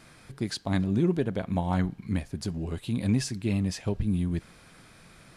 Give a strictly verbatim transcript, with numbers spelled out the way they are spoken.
Explain a little bit about my methods of working, and this again is helping you with